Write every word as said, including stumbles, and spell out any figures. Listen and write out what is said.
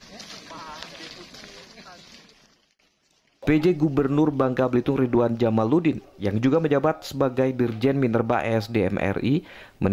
P J Gubernur Bangka Belitung Ridwan Jamaluddin yang juga menjabat sebagai Dirjen Minerba E S D M R I